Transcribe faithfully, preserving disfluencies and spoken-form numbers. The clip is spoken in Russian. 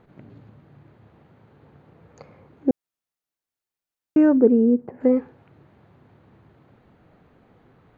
бритвы